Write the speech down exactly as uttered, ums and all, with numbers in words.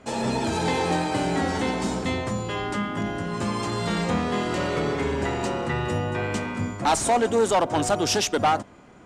از سال دو هزار و پانصد و شش به بعد